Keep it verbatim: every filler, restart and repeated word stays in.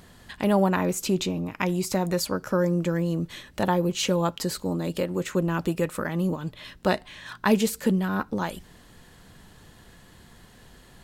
I know when I was teaching, I used to have this recurring dream that I would show up to school naked, which would not be good for anyone. But I just could not, like,